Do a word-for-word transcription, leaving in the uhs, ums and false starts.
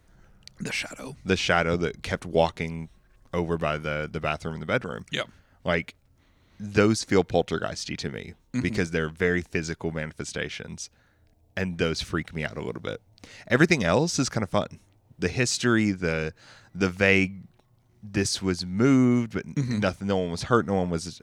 The shadow. The shadow that kept walking over by the, the bathroom and the bedroom. Yep. Like, those feel poltergeisty to me mm-hmm. because they're very physical manifestations, and those freak me out a little bit. Everything else is kind of fun. The history, the the vague, this was moved, but mm-hmm. nothing. No one was hurt. No one was